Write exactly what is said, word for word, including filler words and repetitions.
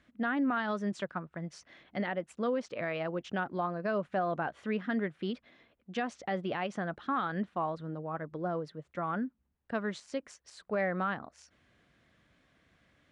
nine miles in circumference, and at its lowest area, which not long ago fell about three hundred feet, just as the ice on a pond falls when the water below is withdrawn, covers six square miles.